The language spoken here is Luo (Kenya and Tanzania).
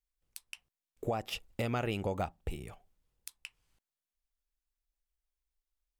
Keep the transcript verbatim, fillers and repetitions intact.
Kwach ema ringo ga piyo.